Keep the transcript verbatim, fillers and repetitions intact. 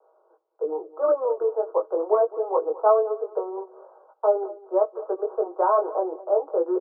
been doing in business, what's been working, what your challenges have been, and get the submission done and entered